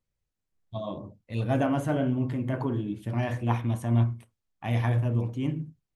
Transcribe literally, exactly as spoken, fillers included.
اه الغدا مثلا ممكن تاكل فراخ لحمة سمك، اي حاجة فيها بروتين.